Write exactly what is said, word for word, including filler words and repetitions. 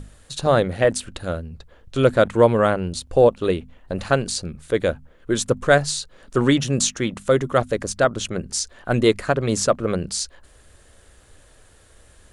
This time heads returned to look at Romoran's portly and handsome figure, which the press, the Regent Street photographic establishments, and the Academy supplements